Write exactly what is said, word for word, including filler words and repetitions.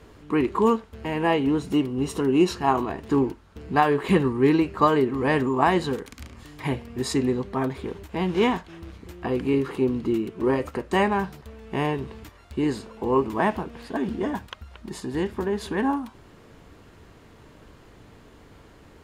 Pretty cool. And I use the Mister East helmet too. Now you can really call it Red Visor. Hey, you see little pun here. And yeah, I gave him the red katana and his old weapon. So yeah, this is it for this video.